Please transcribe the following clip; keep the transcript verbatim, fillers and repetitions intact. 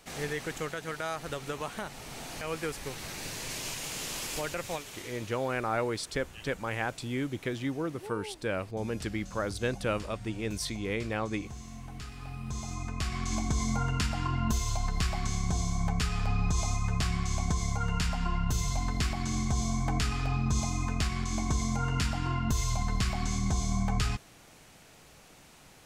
ये देखो छोटा छोटा दबदबा, क्या बोलते हैं उसको, waterfall. And Joanne, I always tip tip my hat to you because you were the first uh, woman to be president of, of the N C A. Now the